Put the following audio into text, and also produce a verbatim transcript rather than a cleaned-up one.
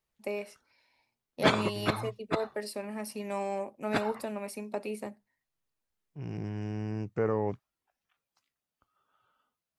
Entonces, y a mí ese tipo de personas así no, no me gustan, no me simpatizan. Mm, pero